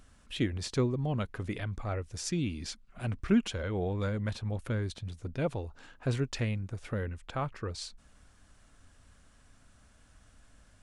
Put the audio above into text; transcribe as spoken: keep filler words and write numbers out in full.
Neptune is still the monarch of the empire of the seas, and Pluto, although metamorphosed into the devil, has retained the throne of Tartarus.